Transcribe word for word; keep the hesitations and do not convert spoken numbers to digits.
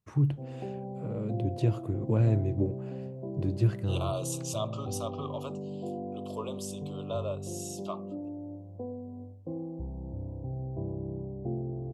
foot, euh, de dire que, ouais, mais bon, de dire Et qu'un. là, c'est c'est un peu, c'est un peu. En fait, le problème, c'est que là, là, c'est- enfin,